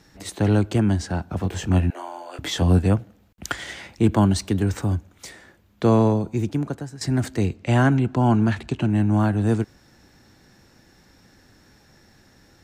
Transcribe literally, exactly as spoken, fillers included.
Της το λέω και μέσα από το σημερινό επεισόδιο. Λοιπόν, να συγκεντρωθώ. Το, η δική μου κατάσταση είναι αυτή. Εάν λοιπόν μέχρι και τον Ιανουάριο δεν βρω